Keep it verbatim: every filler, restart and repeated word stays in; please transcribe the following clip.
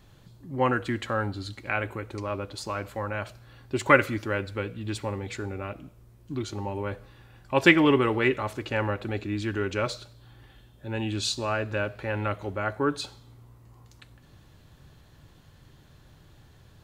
one or two turns is adequate to allow that to slide fore and aft. There's quite a few threads, but you just want to make sure to not loosen them all the way. I'll take a little bit of weight off the camera to make it easier to adjust. And then you just slide that pan knuckle backwards.